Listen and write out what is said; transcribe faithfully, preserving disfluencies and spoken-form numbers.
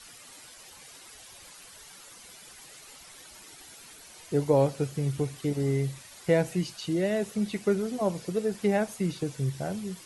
Eu gosto, assim, porque reassistir é sentir coisas novas toda vez que reassiste, assim, sabe?